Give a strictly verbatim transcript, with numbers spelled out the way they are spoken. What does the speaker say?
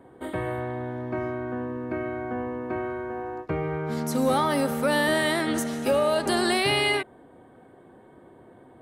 To all your friends, you're delirious.